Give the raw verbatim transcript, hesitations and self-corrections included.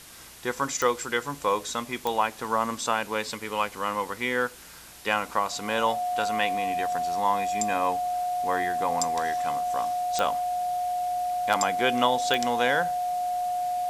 different strokes for different folks. Some people like to run them sideways, some people like to run them over here, down across the middle. Doesn't make me any difference as long as you know where you're going and where you're coming from. So, got my good null signal there.